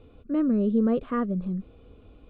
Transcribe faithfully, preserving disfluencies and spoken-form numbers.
memory he might have in him.